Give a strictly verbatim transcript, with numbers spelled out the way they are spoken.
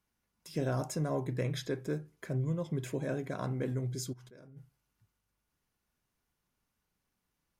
Die Rathenauer Gedenkstätte kann nur noch mit vorheriger Anmeldung besucht werden.